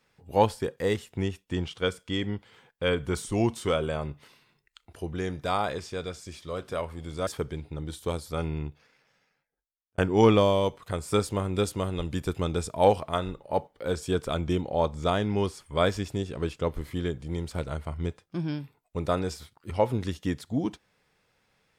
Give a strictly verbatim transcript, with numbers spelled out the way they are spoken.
Du brauchst dir echt nicht den Stress geben, äh, das so zu erlernen. Problem da ist ja, dass sich Leute auch, wie du sagst, verbinden. Dann bist du, hast dann einen Urlaub, kannst das machen, das machen, dann bietet man das auch an. Ob es jetzt an dem Ort sein muss, weiß ich nicht, aber ich glaube für viele, die nehmen es halt einfach mit. Mhm. Und dann ist, hoffentlich geht's gut.